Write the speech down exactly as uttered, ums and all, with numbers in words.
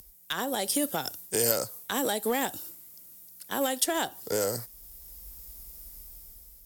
I like hip hop. Yeah. I like rap. I like trap. Yeah.